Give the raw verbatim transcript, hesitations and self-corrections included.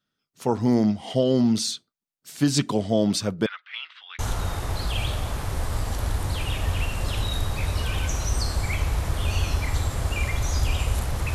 for whom homes, physical homes, have been a painful experience.